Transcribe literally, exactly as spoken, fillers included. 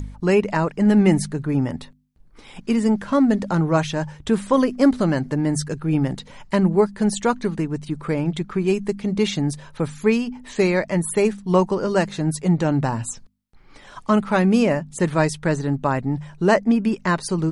laid out in the Minsk Agreement. It is incumbent on Russia to fully implement the Minsk Agreement and work constructively with Ukraine to create the conditions for free, fair, and safe local elections in Donbass. On Crimea, said Vice President Biden, let me be absolutely